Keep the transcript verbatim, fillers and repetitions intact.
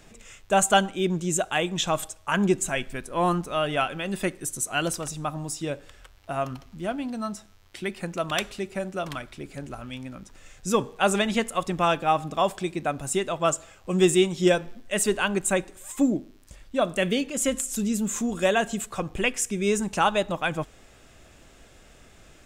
dass dann eben diese Eigenschaft angezeigt wird. Und äh, ja, im Endeffekt ist das alles, was ich machen muss hier. Ähm, wie haben wir ihn genannt? Klickhändler, MyClickhändler, MyClickhändler haben wir ihn genannt. So, also wenn ich jetzt auf den Paragraphen draufklicke, dann passiert auch was. Und wir sehen hier, es wird angezeigt, Foo. Ja, der Weg ist jetzt zu diesem Foo relativ komplex gewesen. Klar, wir hätten auch einfach